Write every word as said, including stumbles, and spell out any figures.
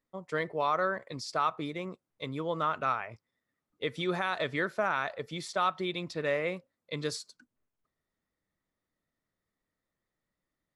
drink water, and stop eating, and you will not die. If you have, if you're fat, if you stopped eating today and just